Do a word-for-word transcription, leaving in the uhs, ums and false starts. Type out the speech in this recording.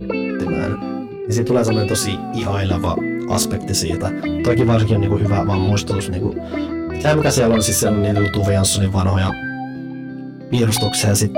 niin siitä tulee sellainen tosi ihaileva aspekti siitä. Toki varsinkin on niinku hyvä vaan muistutus. Niinku, tämä mikä siellä on siis siellä niin Tove Janssonin vanhoja piirustuksia ja sit